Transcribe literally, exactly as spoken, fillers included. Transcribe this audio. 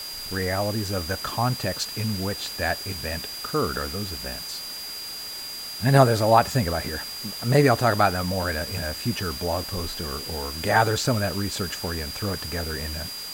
realities of the context in which that event occurred, or those events. I know there's a lot to think about here. Maybe I'll talk about that more in a, in a future blog post, or, or gather some of that research for you and throw it together in a